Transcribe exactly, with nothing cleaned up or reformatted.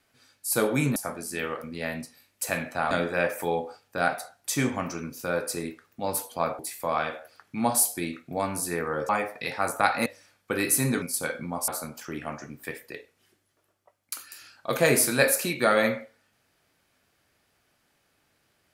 So we have a zero at the end, ten thousand. We know therefore that two hundred thirty multiplied by forty-five must be one hundred five. It has that in, but it's in the, so it must be three hundred fifty. Okay, so let's keep going.